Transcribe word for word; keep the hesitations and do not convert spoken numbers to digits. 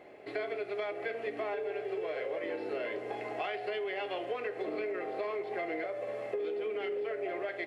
Seven is about fifty-five minutes away. What do you say? I say we have a wonderful singer of songs coming up with a tune I'm certain you'll recognize.